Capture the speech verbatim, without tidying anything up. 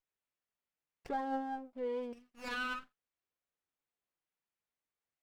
周黑鸭。